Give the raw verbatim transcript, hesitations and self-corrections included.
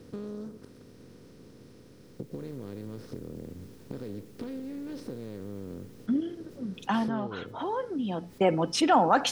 ここにもありますけどね。なんかいっぱい読みましたね。うん。うん、あの本によってもちろんわき